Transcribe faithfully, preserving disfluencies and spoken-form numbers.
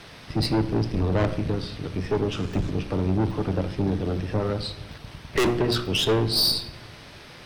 diecisiete, estilográficas, lapiceros, artículos para dibujo, redacciones dramatizadas, Pepes, Josés,